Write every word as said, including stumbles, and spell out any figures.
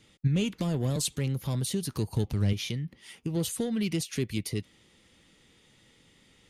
Made by Wellspring Pharmaceutical Corporation, it was formerly distributed